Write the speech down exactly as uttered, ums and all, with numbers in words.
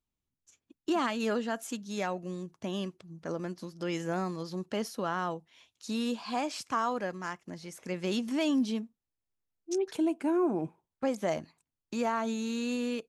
E aí eu já segui há algum tempo, pelo menos uns dois anos, um pessoal que restaura máquinas de escrever e vende. Ai, que legal. Pois é. E aí